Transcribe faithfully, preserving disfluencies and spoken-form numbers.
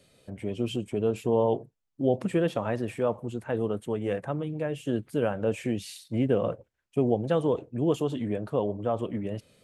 感觉就是觉得说，我不觉得小孩子需要布置太多的作业，他们应该是自然的去习得，就我们叫做，如果说是语言课，我们叫做语言